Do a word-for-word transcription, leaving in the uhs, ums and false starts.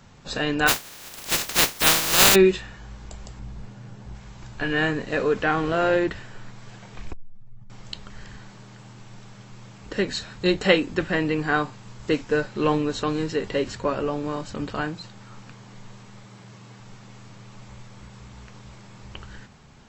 saying that download, and then it will download. Takes it take depending how big the long the song is, it takes quite a long while sometimes.